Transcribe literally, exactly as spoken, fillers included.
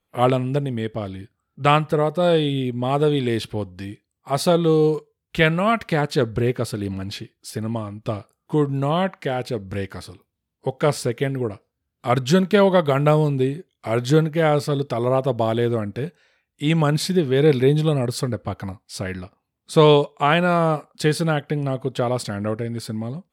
వాళ్ళందరినీ మేపాలి. దాని తర్వాత ఈ మాధవి లేచిపోద్ది. అసలు కెనాట్ క్యాచ్ అ బ్రేక్. అసలు ఈ మనిషి సినిమా అంతా could not catch a break అసలు ఒక్క సెకండ్ కూడా. అర్జున్కే ఒక గండం ఉంది, అర్జున్కే అసలు తలరాత బాగాలేదు అంటే ఈ మనిషిది వేరే రేంజ్లో నడుస్తుండే పక్కన సైడ్లో. సో ఆయన చేసిన యాక్టింగ్ నాకు చాలా స్టాండ్ అవుట్ అయింది సినిమాలో.